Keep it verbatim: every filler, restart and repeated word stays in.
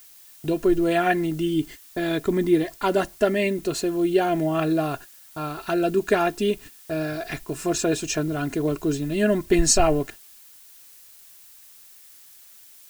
dopo i due anni di eh, come dire adattamento, se vogliamo, alla, a, alla Ducati, eh, ecco, forse adesso ci andrà anche qualcosina. Io non pensavo che